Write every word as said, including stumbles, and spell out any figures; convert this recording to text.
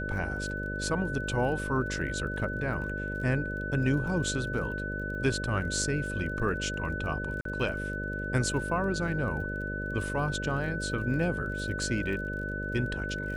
passed, some of the tall fir trees are cut down and a new house is built, this time safely perched on top of the cliff. And so far as I know, the frost giants have never succeeded in touching it.